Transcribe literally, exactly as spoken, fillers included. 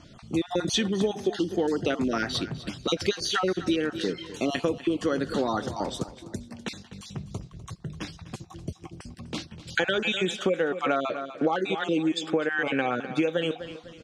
We won Super Bowl forty-four with them last year. Let's get started with the interview, and I hope you enjoy the collage also. I know you use Twitter, but uh, why do you really use Twitter, and uh, do you have any